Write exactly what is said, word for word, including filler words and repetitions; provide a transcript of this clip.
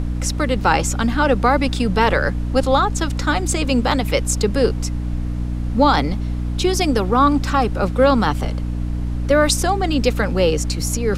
Expert advice on how to barbecue better with lots of time-saving benefits to boot. one. Choosing the wrong type of grill method. There are so many different ways to sear